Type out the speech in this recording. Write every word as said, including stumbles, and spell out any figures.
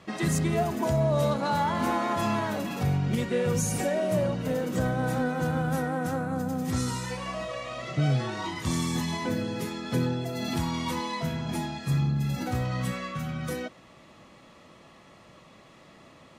Diz que eu morra, me deu seu perdão.